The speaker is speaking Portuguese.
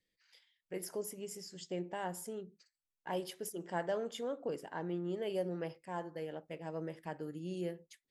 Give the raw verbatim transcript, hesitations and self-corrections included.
Para eles conseguirem se sustentar assim. Aí, tipo assim, cada um tinha uma coisa. A menina ia no mercado, daí ela pegava mercadoria, tipo,